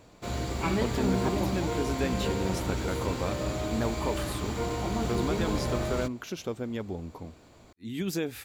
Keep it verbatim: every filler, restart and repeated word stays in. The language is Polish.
O tym wybitnym prezydencie miasta Krakowa i naukowcu rozmawiam z doktorem Krzysztofem Jabłonką. Józef